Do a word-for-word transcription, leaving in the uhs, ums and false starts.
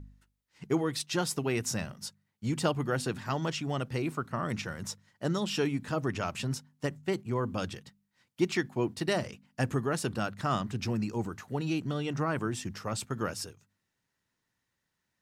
It works just the way it sounds. You tell Progressive how much you want to pay for car insurance, and they'll show you coverage options that fit your budget. Get your quote today at Progressive dot com to join the over twenty-eight million drivers who trust Progressive.